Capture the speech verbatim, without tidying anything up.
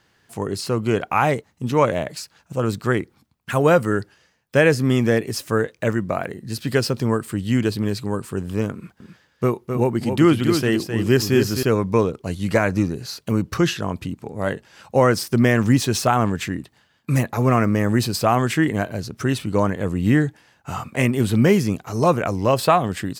for it's so good. I enjoyed Acts. I thought it was great. However, that doesn't mean that it's for everybody. Just because something worked for you doesn't mean it's going to work for them. But, but what we can what do we is we can say, say well, this well, is the silver bullet. Like, you got to do this. And we push it on people, right? Or it's the Manresa Silent Retreat. Man, I went on a Manresa Silent Retreat, and as a priest, we go on it every year. Um, and it was amazing. I love it. I love silent retreats.